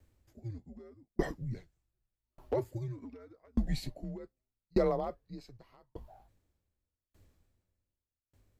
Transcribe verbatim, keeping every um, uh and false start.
inuu ogaado wax uu yahay qofku inuu ogaado cadowgiisa koowaad iyo labaad iyo saddexaad